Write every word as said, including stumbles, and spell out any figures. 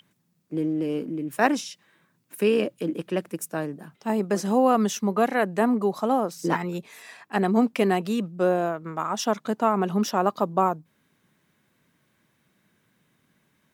للفرش في الإكلكتيك ستايل ده. طيب بس هو مش مجرد دمج وخلاص. لا. يعني أنا ممكن أجيب عشر قطع ملهمش علاقة ببعض